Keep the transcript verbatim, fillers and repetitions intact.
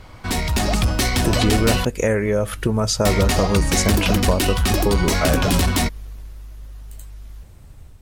The geographic area of Tumasaga covers the central part of Upolu Island.